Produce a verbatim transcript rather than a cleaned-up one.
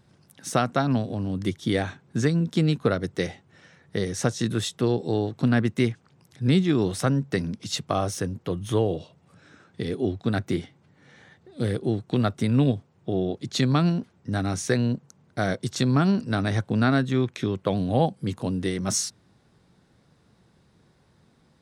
サーターの出来や前期に比べて、えー、さち年と比べて にじゅうさんてんいちパーセント 増、えー、多くなって、えー、多くなってのいちまんななひゃくななじゅうきゅうトンを見込んでいます。